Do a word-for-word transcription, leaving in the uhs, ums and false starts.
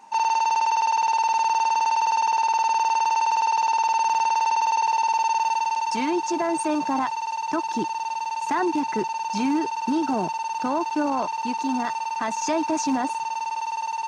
じゅういちばん線からときさんびゃくじゅうにごう東京行きが発車いたします。